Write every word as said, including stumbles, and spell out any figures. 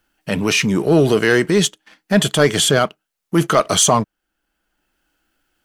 and wishing you all the very best. And to take us out, we've got a song